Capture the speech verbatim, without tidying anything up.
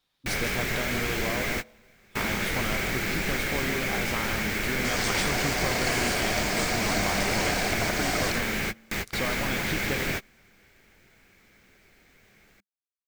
Step up done really well. I just want to repeat those for you as I'm gearing up my coaching program and working on my program. So I want to keep getting